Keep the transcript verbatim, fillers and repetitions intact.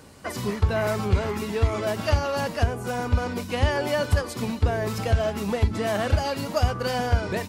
Escoltam el millor de cada casa amb en Miquel i els seus companys cada diumenge a Ràdio quatre.